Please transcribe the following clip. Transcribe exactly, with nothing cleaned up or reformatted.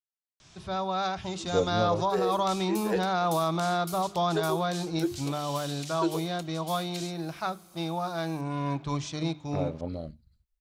الفواحش ما ظهر منها وما بطن والإثم والبغي بغير الحق وأن تشركوا